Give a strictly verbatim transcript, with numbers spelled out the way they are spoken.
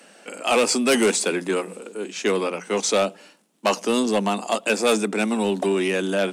arasında gösteriliyor şey olarak. Yoksa baktığın zaman esas depremin olduğu yerler